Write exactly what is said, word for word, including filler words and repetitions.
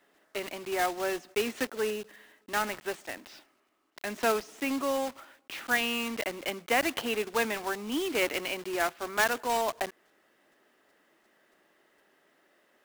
in India was basically non-existent. And so single, trained, and, and dedicated women were needed in India for medical and